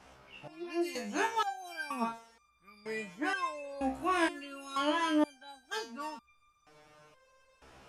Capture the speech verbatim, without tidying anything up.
Kwani wala nataka